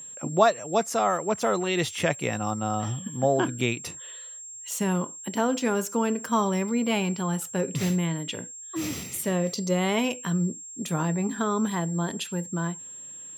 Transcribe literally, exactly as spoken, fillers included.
What what's our what's our latest check-in on uh, Moldgate? So I told you I was going to call every day until I spoke to a manager. So today I'm driving home, had lunch with my